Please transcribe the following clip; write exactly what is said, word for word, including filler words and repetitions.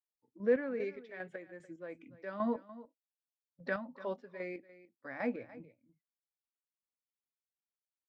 Literally, you could translate this as like, don't don't cultivate bragging.